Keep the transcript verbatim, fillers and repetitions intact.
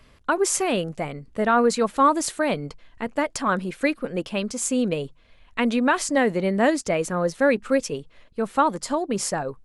I was saying then that I was your father's friend. At that time he frequently came to see me. And you must know that in those days I was very pretty. Your father told me so.